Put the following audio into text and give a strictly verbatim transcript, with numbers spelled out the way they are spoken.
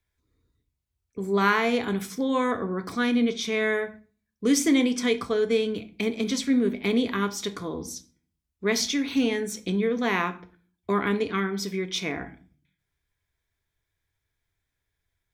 lie on a floor or recline in a chair, loosen any tight clothing, and, and just remove any obstacles. Rest your hands in your lap or on the arms of your chair.